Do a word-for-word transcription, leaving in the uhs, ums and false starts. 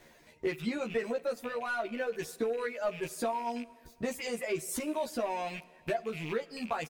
If you have been with us for a while, you know the story of the song. This is a single song that was written by